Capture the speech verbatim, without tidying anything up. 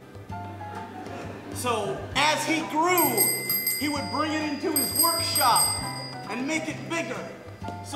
So as he grew, he would bring it into his workshop and make it bigger.